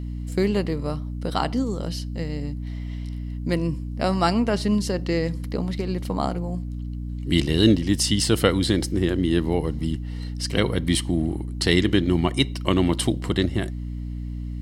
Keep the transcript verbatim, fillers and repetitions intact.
følte, at det var berettiget også. Øh, men der var mange, der synes, at øh, det var måske lidt for meget af det gode. Vi lavede en lille teaser før udsendelsen her, Mia, hvor vi skrev, at vi skulle tale med nummer et og nummer to på den her